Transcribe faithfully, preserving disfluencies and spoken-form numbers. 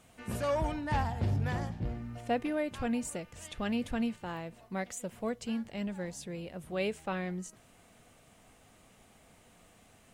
So nice, man. February twenty-sixth, twenty twenty-five marks the fourteenth anniversary of Wave Farms'